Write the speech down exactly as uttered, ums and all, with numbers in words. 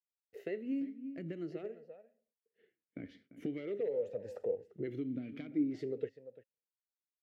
Φεύγει Eden Hazard. Φοβερό το στατιστικό. Με εβδομήντα κάτι συμμετοχή.